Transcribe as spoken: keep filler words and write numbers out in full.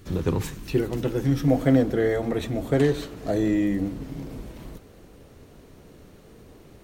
Si la contratación es homogénea entre hombres y mujeres, hay